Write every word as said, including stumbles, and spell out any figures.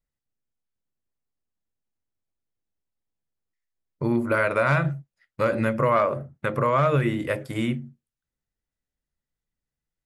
Uf, la verdad, no, no he probado. No he probado y aquí